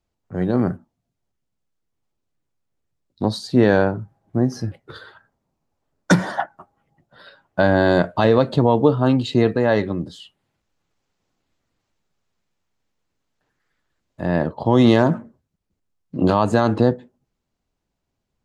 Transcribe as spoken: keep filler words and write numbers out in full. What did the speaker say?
Öyle mi? Nasıl ya? Neyse. Ee, ayva kebabı hangi şehirde yaygındır? Ee, Konya, Gaziantep,